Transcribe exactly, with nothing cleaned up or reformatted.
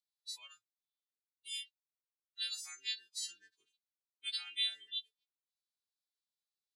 for dig. Lad dig fange af det, tid med på det. Men Karen, det er jo lige.